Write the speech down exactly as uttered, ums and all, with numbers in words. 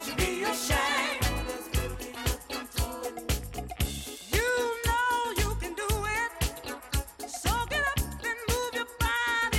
should be ashamed. You know you can do it. So get up and move your body